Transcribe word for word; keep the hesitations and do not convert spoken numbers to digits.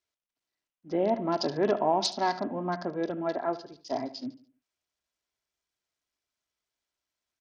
Dêr moatte hurde ôfspraken oer makke wurde mei de autoriteiten.